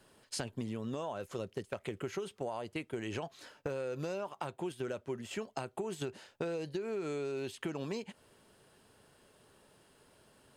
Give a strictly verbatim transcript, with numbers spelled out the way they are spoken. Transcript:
cinq millions de morts, il faudrait peut-être faire quelque chose pour arrêter que les gens euh, meurent à cause de la pollution, à cause euh, de euh, ce que l'on met